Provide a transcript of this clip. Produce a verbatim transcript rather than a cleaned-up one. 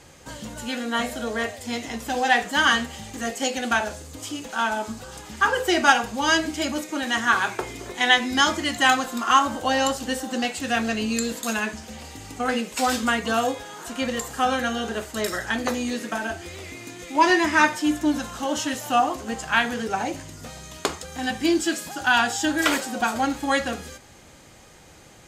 to give it a nice little red tint. And so what I've done is I've taken about a tea, um, I would say about a one tablespoon and a half, and I've melted it down with some olive oil. So this is the mixture that I'm going to use when I've already formed my dough to give it its color and a little bit of flavor. I'm going to use about a one and a half teaspoons of kosher salt, which I really like, and a pinch of uh, sugar, which is about one fourth of